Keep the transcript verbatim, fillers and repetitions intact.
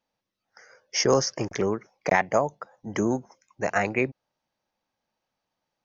Shows include CatDog, Doug the Angry Bird,